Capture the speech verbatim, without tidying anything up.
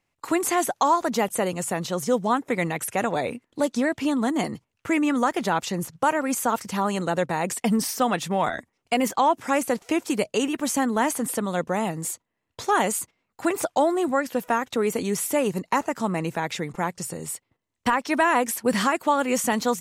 Quince has all the jet-setting essentials you'll want for your next getaway, like European linen, premium luggage options, buttery soft Italian leather bags, and so much more. And is all priced at fifty to eighty percent less than similar brands. Plus, Quince only works with factories that use safe and ethical manufacturing practices. Pack your bags with high-quality essentials